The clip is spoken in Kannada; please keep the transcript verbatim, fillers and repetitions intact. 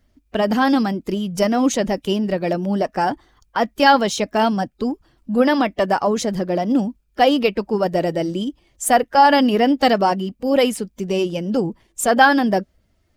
ಪ್ರಧಾನಮಂತ್ರಿ ಜನೌಷಧ ಕೇಂದ್ರಗಳ ಮೂಲಕ ಅತ್ಯಾವಶ್ಯಕ ಮತ್ತು ಗುಣಮಟ್ಟದ ಔಷಧಗಳನ್ನು ಕೈಗೆಟುಕುವ ದರದಲ್ಲಿ ಸರ್ಕಾರ ನಿರಂತರವಾಗಿ ಪೂರೈಸುತ್ತಿದೆ ಎಂದು ಸದಾನಂದ